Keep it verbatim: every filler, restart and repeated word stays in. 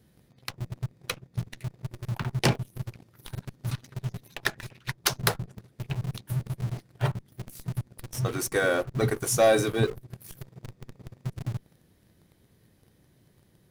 So just gotta look at the size of it.